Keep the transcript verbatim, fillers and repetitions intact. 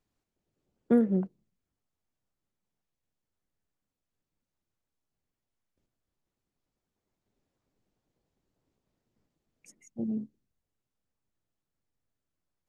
Uhum. Sim.